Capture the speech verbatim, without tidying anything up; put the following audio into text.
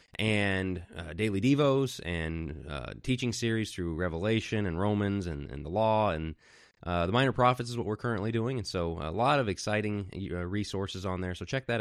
and uh, daily devos and uh, teaching series through Revelation and Romans and, and the law, and uh, the Minor Prophets is what we're currently doing. And so a lot of exciting uh, resources on there. So check that out.